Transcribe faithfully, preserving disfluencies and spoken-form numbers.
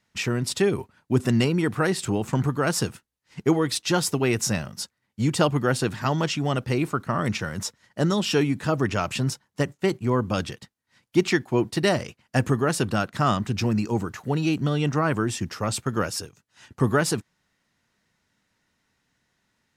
insurance too, with the Name Your Price tool from Progressive. It works just the way it sounds. You tell Progressive how much you want to pay for car insurance, and they'll show you coverage options that fit your budget. Get your quote today at Progressive dot com to join the over twenty-eight million drivers who trust Progressive. Progressive.